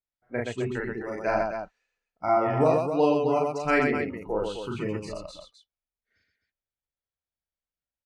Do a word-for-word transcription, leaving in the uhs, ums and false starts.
next week or anything like that. Uh, yeah. Rough flow, rough timing, of course, for Jalen Suggs.